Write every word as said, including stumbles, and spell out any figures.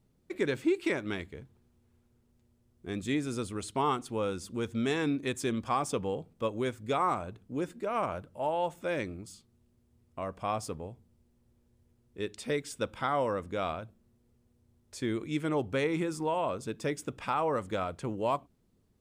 make it if he can't make it? And Jesus' response was, with men it's impossible, but with God, with God, all things are possible. It takes the power of God to even obey his laws. It takes the power of God to walk